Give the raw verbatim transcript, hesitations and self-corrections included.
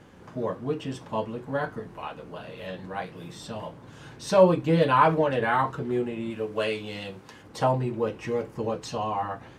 report, which is public record, by the way, and rightly so. So again, I wanted our community to weigh in, tell me what your thoughts are,